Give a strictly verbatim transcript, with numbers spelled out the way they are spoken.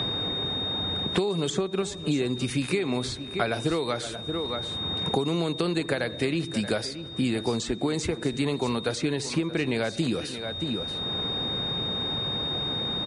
todos nosotros identifiquemos a las drogas con un montón de características y de consecuencias que tienen connotaciones siempre negativas.